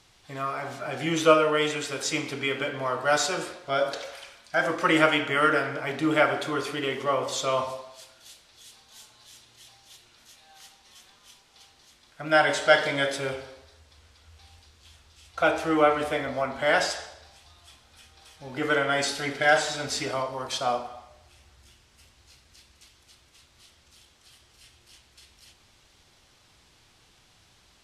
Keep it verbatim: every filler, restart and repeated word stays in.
You know, I've, I've used other razors that seem to be a bit more aggressive, but I have a pretty heavy beard and I do have a two or three day growth, so I'm not expecting it to cut through everything in one pass. We'll give it a nice three passes and see how it works out.